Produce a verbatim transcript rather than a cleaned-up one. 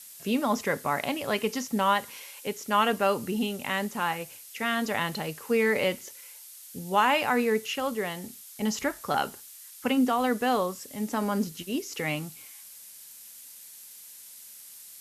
female strip bar, any, like, it's just not, it's not about being anti-trans or anti-queer. It's, why are your children in a strip club putting dollar bills in someone's G-string?